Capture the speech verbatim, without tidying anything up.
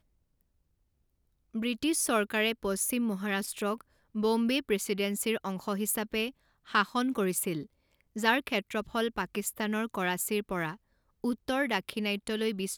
British চৰকাৰে পশ্চিম মহাৰাষ্ট্ৰক বম্বে প্ৰেচিডেন্সিৰ অংশ হিচাপে শাসন কৰিছিল, যাৰ ক্ষেত্ৰফল পাকিস্তানৰ কৰাচীৰ পৰা উত্তৰ দাক্ষিণাত্যলৈ বিস্তৃত।